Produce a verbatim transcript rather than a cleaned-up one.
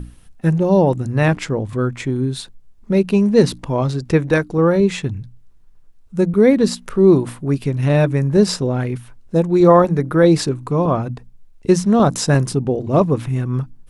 and all the natural virtues, making this positive declaration: the greatest proof we can have in this life that we are in the grace of God is not sensible love of Him,